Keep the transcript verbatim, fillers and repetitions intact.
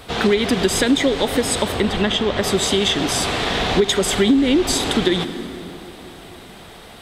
created the Central Office of International Associations, which was renamed to the